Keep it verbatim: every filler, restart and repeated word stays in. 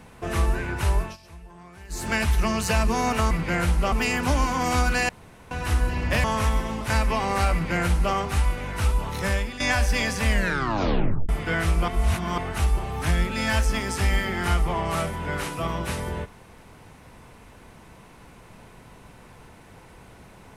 اسمت رو زبانم زنده میمونه ابا عبدالله خیلی عزیزی عبدالله خیلی عزیزی ابا عبدالله